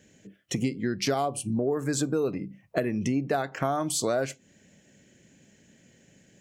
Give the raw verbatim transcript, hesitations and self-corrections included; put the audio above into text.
to get your jobs more visibility at Indeed.com slash